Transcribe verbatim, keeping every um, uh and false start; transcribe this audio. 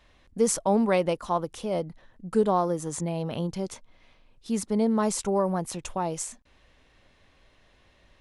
This hombre they call the Kid, Goodall is his name, ain't it? He's been in my store once or twice.